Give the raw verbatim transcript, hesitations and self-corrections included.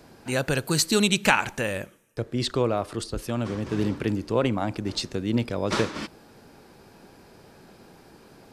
Per questioni di carte. Capisco la frustrazione ovviamente degli imprenditori, ma anche dei cittadini che a volte